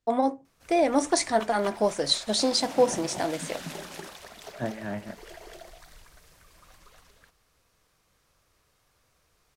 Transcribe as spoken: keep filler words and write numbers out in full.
思って、もう少し簡単なコース、初心者コースにしたんですよ。はいはいはい。